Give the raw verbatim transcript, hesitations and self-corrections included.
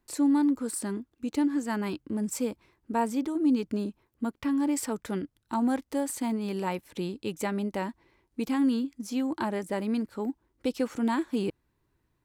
सुमन घ'षजों बिथोन होजानाय मोनसे बाजिद' मिनिटनि मोख्थाङारि सावथुन अमर्त्य सेन ए लाइफ रि एग्जामिन्डा बिथांनि जिउ आरो जारिमिनखौ बेखेवफ्रुना होयो।